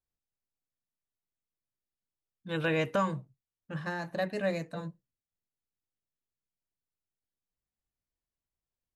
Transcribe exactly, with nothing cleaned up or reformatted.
El reggaetón. Ajá, trap y reggaetón.